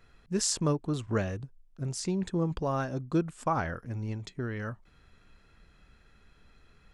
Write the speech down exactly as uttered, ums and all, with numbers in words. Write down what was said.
This smoke was red and seemed to imply a good fire in the interior.